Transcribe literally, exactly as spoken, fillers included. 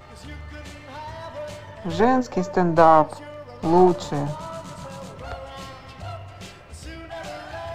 Женский стендап лучшее.